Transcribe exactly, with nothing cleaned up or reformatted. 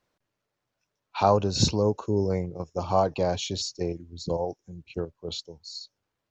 How does slow cooling of the hot gaseous state result in pure crystals?